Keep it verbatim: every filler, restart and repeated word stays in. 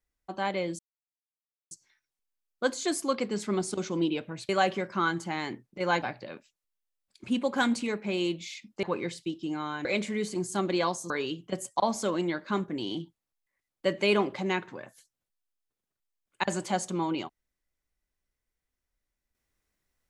that is, let's just look at this from a social media perspective. They like your content. They like active. People come to your page, they like what you're speaking on. You're introducing somebody else's story that's also in your company that they don't connect with as a testimonial.